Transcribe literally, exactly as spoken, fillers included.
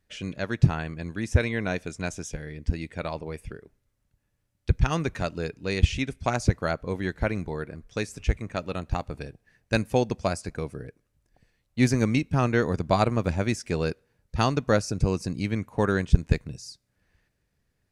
every time and resetting your knife as necessary until you cut all the way through. To pound the cutlet, lay a sheet of plastic wrap over your cutting board and place the chicken cutlet on top of it, then fold the plastic over it. Using a meat pounder or the bottom of a heavy skillet, pound the breast until it's an even quarter inch in thickness.